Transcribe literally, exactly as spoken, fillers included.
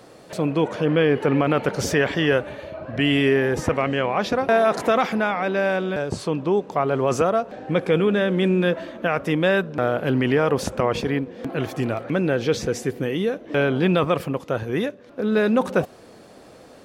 صندوق حماية المناطق السياحية ب سبعمائة وعشرة اقترحنا على الصندوق على الوزارة مكنونا من اعتماد المليار وستة وعشرين ألف دينار. عملنا جلسة استثنائية للنظر في النقطة هذه. النقطة